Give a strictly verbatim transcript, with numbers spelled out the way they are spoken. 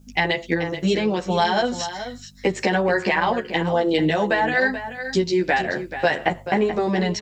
And if you're and if leading, you're with, leading love, with love, it's going to work out. And when you know better, you know better, you do better. You do better. But at but any at moment in time,